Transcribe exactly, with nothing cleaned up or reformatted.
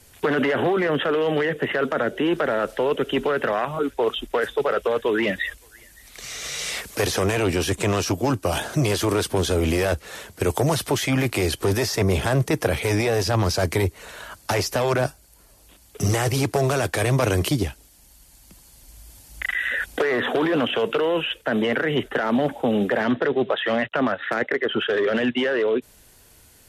Buenos días, Julio. Un saludo muy especial para ti, para todo tu equipo de trabajo y, por supuesto, para toda tu audiencia. Personero, yo sé que no es su culpa, ni es su responsabilidad, pero ¿cómo es posible que después de semejante tragedia, de esa masacre, a esta hora, nadie ponga la cara en Barranquilla? Pues, Julio, nosotros también registramos con gran preocupación esta masacre que sucedió en el día de hoy,